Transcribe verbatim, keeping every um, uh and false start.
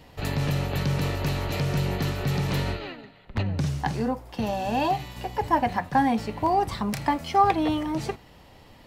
이렇게 깨끗하게 닦아내시고 잠깐 큐어링 한 십 분